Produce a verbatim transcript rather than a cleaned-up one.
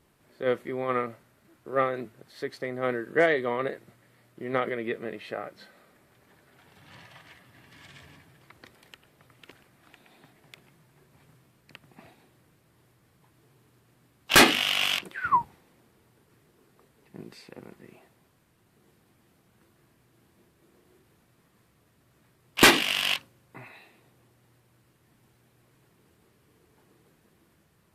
So if you want to run sixteen hundred reg on it, you're not going to get many shots. ten seventy.